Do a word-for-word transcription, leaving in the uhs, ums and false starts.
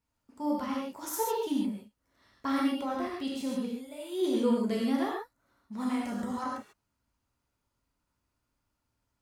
को बाइक कसरी किन्ने? पानी पर्दा पिठ्यौँ हिल्लै हिलो हुँदैन र? मलाई त डर